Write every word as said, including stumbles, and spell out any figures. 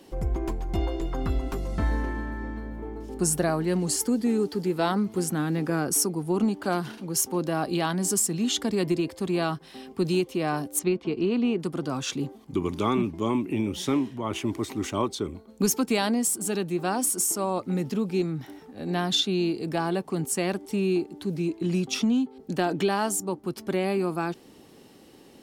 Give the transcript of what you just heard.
Pozdravljam v studiu tudi vam poznanega sogovornika, gospoda Janeza Seliškarja, direktorja podjetja Cvetje Eli. Dobrodošli. Dober dan vam in vsem vašim poslušalcem. Gospod Janez, zaradi vas so med drugim naši gala koncerti tudi lični, da glasbo podprejo vaš